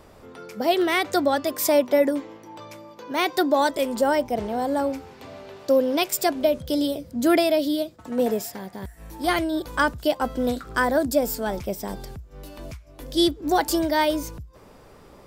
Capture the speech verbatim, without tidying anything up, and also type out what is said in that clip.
भाई मैं तो बहुत एक्साइटेड हूँ, मैं तो बहुत एंजॉय करने वाला हूँ। तो नेक्स्ट अपडेट के लिए जुड़े रहिए मेरे साथ, यानी आपके अपने आरव जायसवाल के साथ। Keep watching guys.